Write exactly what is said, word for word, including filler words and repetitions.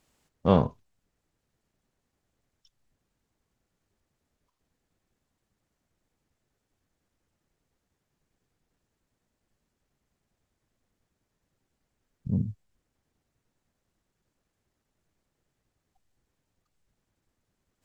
어, 음,